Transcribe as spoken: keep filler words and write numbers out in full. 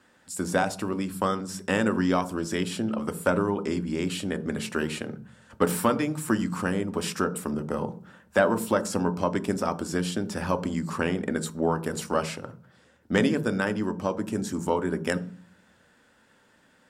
disaster relief funds, and a reauthorization of the Federal Aviation Administration. But funding for Ukraine was stripped from the bill. That reflects some Republicans' opposition to helping Ukraine in its war against Russia. Many of the ninety Republicans who voted against